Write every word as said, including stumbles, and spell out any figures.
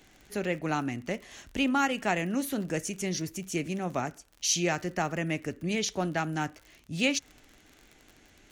regulamente, primarii care nu sunt găsiți în justiție vinovați și atâta vreme cât nu ești condamnat, ești